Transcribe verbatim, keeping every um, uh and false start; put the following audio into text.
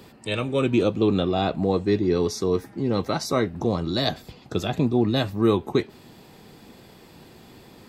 And I'm going to be uploading a lot more videos. So if, you know, if I start going left, because I can go left real quick.